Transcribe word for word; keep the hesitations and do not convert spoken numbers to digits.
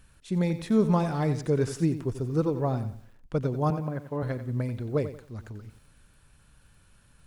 She made two of my eyes go to sleep with a little rhyme, but the one in my forehead remained awake, luckily.